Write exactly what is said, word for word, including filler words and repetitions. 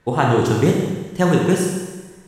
Hà Nội cho biết, theo nghị quyết